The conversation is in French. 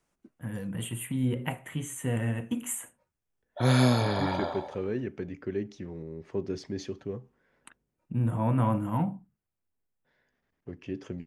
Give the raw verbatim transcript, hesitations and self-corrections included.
Heu, bah, je suis actrice, heu, X. Du coup, tu vas pas de Ah! travail, il y a pas des collègues qui vont fantasmer sur toi? Non, non, non. OK, très bien.